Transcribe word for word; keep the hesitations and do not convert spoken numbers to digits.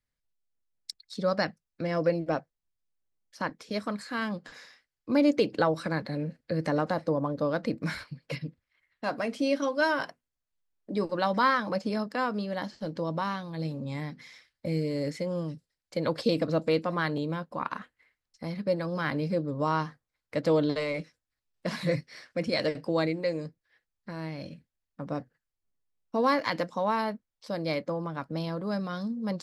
คิดว่าแบบแมวเป็นแบบสัตว์ที่ค่อนข้างไม่ได้ติดเราขนาดนั้น เออ แต่แล้วแต่ตัว บางตัวก็ติด มาก เหมือนกัน แบบบางทีเขาก็อยู่กับเราบ้าง บางทีเขาก็มีเวลาส่วนตัวบ้าง อะไรอย่างเงี้ย เออ ซึ่งเจนโอเคกับสเปซประมาณนี้มากกว่า ใช่ ถ้าเป็นน้องหมานี่คือแบบว่ากระโจนเลย บางทีอาจจะกลัวนิดหนึ่ง ใช่ แต่แบบ เพราะว่า อาจจะเพราะว่าส่วนใหญ่โตมากับแมวด้วยมั้ง มัน